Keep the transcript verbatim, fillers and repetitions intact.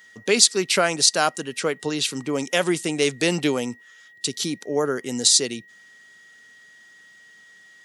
basically trying to stop the Detroit police from doing everything they've been doing to keep order in the city.